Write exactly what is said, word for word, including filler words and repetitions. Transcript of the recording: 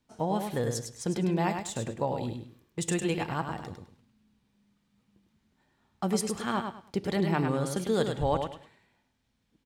overfladisk som det mærketøj, du går i, hvis du ikke lægger arbejdet. Og hvis du har det på den her måde, så lyder det hårdt.